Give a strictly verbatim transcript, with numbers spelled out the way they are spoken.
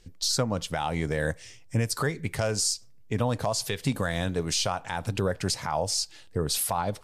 So much value there. And it's great because it only cost fifty grand. It was shot at the director's house. There was five